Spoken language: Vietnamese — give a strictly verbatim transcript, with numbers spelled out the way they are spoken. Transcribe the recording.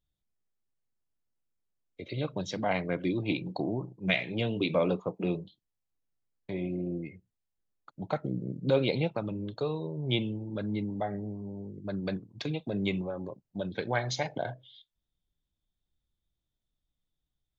Thì thứ nhất mình sẽ bàn về biểu hiện của nạn nhân bị bạo lực học đường. Thì một cách đơn giản nhất là mình cứ nhìn mình nhìn bằng mình mình thứ nhất mình nhìn và mình phải quan sát đã.